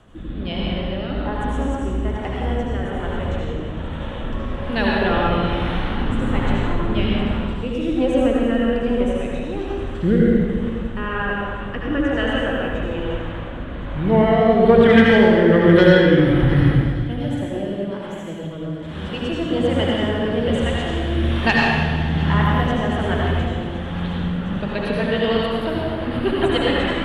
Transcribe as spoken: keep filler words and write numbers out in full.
Nie. A co są zwinne? A kiedy to nazwa? Neutrony. Słuchajcie, nie. Wiecie, że dnes je Medzinárodný deň bezpečenia? A aký máte názor na bezpečenie? No, zatiaľ nepoviem, že by neviem. Takže sa vyjadrila a svedčila. Viete, že dnes je Medzinárodný deň bezpečenia? Tak. A aký máte názor na bezpečenie? To prečo tak vedelo? Ste prečo?